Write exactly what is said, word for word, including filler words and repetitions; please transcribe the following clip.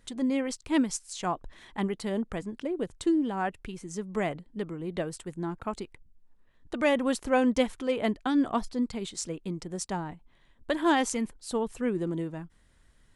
to the nearest chemist's shop, and returned presently with two large pieces of bread, liberally dosed with narcotic. The bread was thrown deftly and unostentatiously into the sty, but Hyacinth saw through the manoeuvre.